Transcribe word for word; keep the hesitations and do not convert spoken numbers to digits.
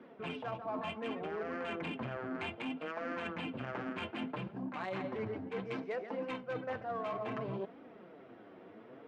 chapa meu olho. I think it's getting the better of me.